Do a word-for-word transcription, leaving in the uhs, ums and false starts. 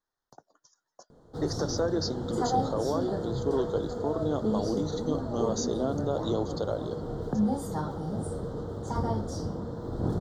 Estas áreas incluyen Hawái, el sur de California, Mauricio, Nueva Zelanda y Australia.